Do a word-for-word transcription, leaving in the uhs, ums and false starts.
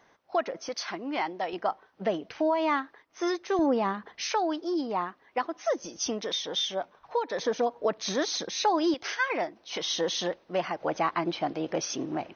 或者其成员的一个委托呀、资助呀、受益呀，然后自己亲自实施，或者是说我指使受益他人去实施危害国家安全的一个行为。